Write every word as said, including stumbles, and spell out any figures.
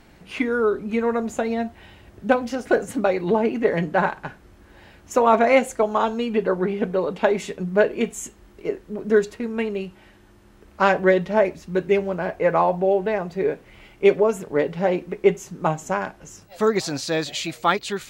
cure, you know what I'm saying? Don't just let somebody lay there and die. So I've asked them, I needed a rehabilitation, but it's, it, there's too many uh, red tapes. But then when I, it all boiled down to it, it wasn't red tape, it's my size. Ferguson says she fights her